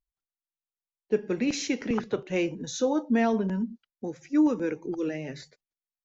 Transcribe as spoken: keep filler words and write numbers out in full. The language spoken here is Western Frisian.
De polysje kriget op 't heden in soad meldingen oer fjoerwurkoerlêst.